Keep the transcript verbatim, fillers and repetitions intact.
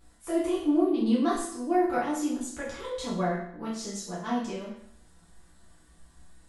So take warning, you must work or else you must pretend to work, which is what I do.